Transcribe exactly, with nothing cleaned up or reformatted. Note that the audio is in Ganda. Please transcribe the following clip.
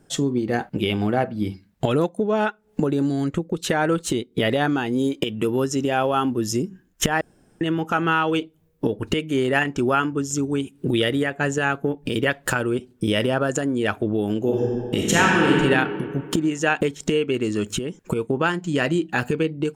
suubira ng'emulabye. Olw'okuba buli muntu ku kyalo kye yali amanyi eddoboozi lya Wambuzi, kyali ne mukama we okutegeera nti Wambuzi we gwe yali yakazaako erya Kalwe yali abazannyira ku bwongo. Ekyamuleetera okukkiriza ekiteeberezo kye kwe kuba nti yali akebedde